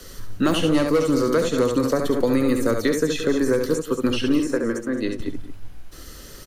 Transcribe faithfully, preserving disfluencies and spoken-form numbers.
Нашей неотложной задачей должно стать выполнение соответствующих обязательств в отношении совместных действий.